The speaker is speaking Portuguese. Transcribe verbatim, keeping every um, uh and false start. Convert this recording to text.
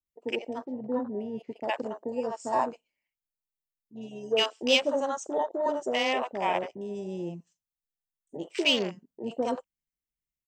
queria tanto dormir, ficar tranquila, sabe. E eu ia fazendo as loucuras dela, cara, e enfim, entendo